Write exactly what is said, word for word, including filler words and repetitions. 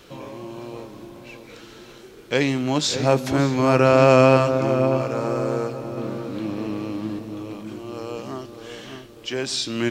ای مصحف ورق جسم